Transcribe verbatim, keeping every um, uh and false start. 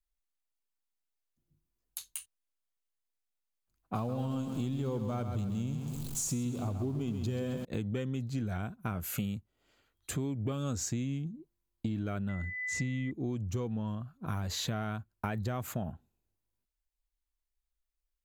Àwọn ilé ọba Benin ti Abomey jẹ́ ẹgbẹ́ méjìlá ààfin tó gbọ́ràn sí ìlànà tí ó jọmọ́ àṣà Àjàfọ́n.